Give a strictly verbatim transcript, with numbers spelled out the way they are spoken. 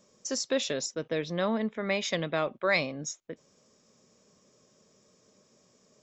Suspicious that there's no information about brains that